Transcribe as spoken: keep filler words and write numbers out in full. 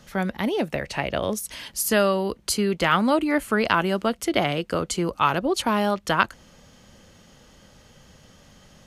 from any of their titles. So to download your free audiobook today, go to audible trial dot com